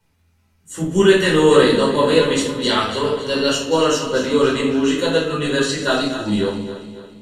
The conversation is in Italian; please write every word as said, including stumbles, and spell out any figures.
Fu pure tenore, dopo avervi studiato, della Scuola Superiore di Musica dell'Università di Cuyo.